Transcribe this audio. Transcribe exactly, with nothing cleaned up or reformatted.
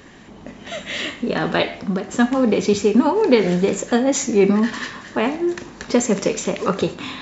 ya but but somehow that she say no that that's us you know well just have to accept okay